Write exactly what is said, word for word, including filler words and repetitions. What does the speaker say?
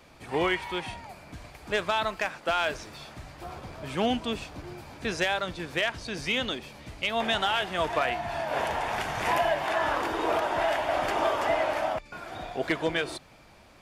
rostos, levaram cartazes. Juntos, fizeram diversos hinos em homenagem ao país. O que começou